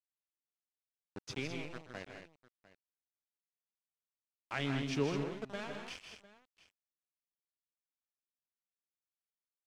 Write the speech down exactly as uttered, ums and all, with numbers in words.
Retaining the title. I enjoyed the match.